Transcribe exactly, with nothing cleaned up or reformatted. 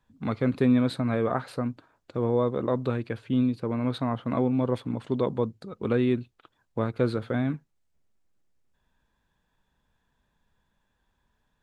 مكان تاني مثلا هيبقى احسن. طب هو القبض هيكفيني؟ طب انا مثلا عشان اول مرة فالمفروض اقبض قليل، وهكذا، فاهم؟